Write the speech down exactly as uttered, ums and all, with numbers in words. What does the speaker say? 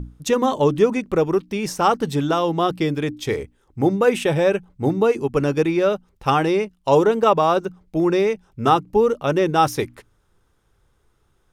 જેમાં ઔદ્યોગિક પ્રવૃત્તિ સાત જિલ્લાઓમાં કેન્દ્રિત છે મુંબઈ શહેર, મુંબઈ ઉપનગરીય, થાણે, ઔરંગાબાદ, પુણે, નાગપુર અને નાસિક.